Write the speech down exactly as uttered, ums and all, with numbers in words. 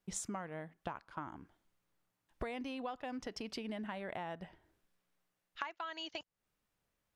smarter dot com. Brandy, welcome to Teaching in Higher Ed. Hi, Bonnie. Thank